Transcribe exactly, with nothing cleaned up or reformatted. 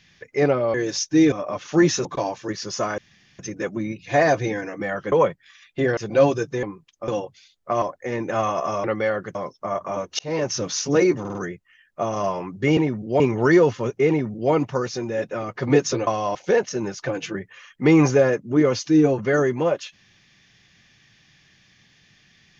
in a is still a free so-called free society that we have here in America. Joy here to know that they're uh, uh, in, uh, uh, in America uh, uh, a chance of slavery um, being, being real for any one person that uh, commits an uh, offense in this country means that we are still very much